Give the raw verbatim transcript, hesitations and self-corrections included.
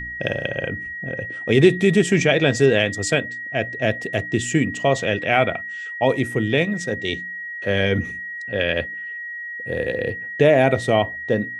Øh, øh, og ja, det, det, det synes jeg et eller andet sted er interessant, at, at, at det syn trods alt er der. Og i forlængelse af det, øh, øh, øh, der er der så den